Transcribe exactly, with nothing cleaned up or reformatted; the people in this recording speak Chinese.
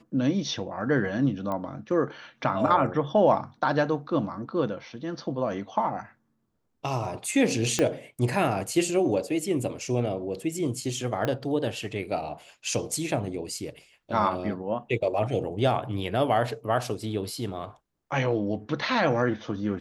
能一起玩的人，你知道吗？就是长大了之后啊，大家都各忙各的，时间凑不到一块儿。啊，确实是。你看啊，其实我最近怎么说呢？我最近其实玩的多的是这个手机上的游戏，啊，比呃，如，这个王者荣耀。你呢，玩是玩手机游戏吗？哎呦，我不太玩手机游戏。